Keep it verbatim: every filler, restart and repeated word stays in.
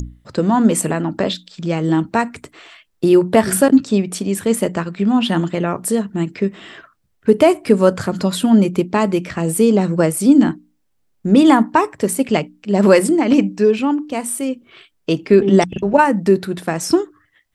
comportement, mais cela n'empêche qu'il y a l'impact. Et aux personnes qui utiliseraient cet argument, j'aimerais leur dire ben, que peut-être que votre intention n'était pas d'écraser la voisine, mais l'impact, c'est que la, la voisine a les deux jambes cassées et que la loi, de toute façon,